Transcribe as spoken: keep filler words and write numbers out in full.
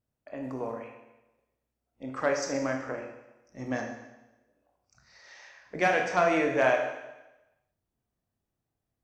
and glory. In Christ's name I pray. Amen. I got to tell you that